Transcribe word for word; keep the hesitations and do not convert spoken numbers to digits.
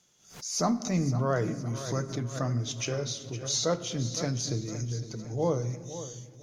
Something bright reflected from his chest with such intensity that the boy